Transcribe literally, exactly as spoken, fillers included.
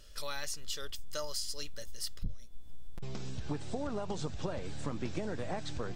class in church fell asleep at this point. With four levels of play, from beginner to expert,